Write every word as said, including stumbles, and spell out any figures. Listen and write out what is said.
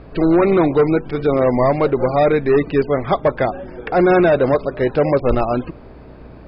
tun wannan gwamnati ta janar Muhammadu Buhari da yake son haɓaka ƙanana da matsakaitan masana'antu